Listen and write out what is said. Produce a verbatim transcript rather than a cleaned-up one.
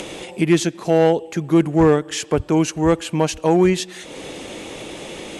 it is a call to good works, but those works must always